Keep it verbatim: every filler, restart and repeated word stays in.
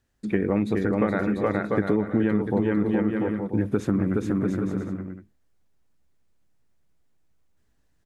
que vamos a hacer para, para que todo fluya mejor, fluya mejor en esta semana, esta semana, esta semana.